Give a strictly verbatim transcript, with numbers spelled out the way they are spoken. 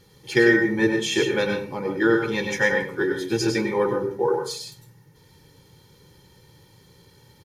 carried midshipmen on a European training cruise, visiting northern ports.